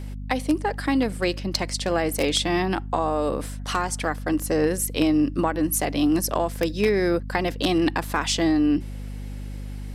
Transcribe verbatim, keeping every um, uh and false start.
I think that kind of recontextualization of past references in modern settings, or for you, kind of in a fashion